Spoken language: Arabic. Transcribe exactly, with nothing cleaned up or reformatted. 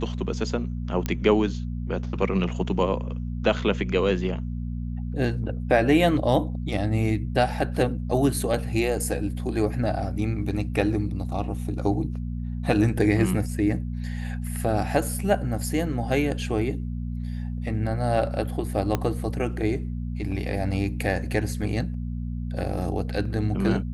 تخطب اساسا او تتجوز باعتبار ان الخطوبة داخلة في الجواز يعني؟ آه، فعليا اه يعني ده حتى اول سؤال هي سألته لي واحنا قاعدين بنتكلم بنتعرف في الاول: هل انت جاهز امم. نفسيا؟ فحاسس لا، نفسيا مهيأ شوية ان انا ادخل في علاقة الفترة الجاية، اللي يعني ك- كرسميا، آه، واتقدم وكده. تمام.